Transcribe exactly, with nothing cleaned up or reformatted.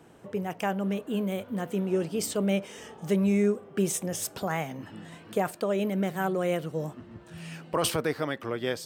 Πρέπει να κάνουμε είναι να δημιουργήσουμε the new business plan. Και αυτό είναι μεγάλο έργο. Πρόσφατα είχαμε εκλογές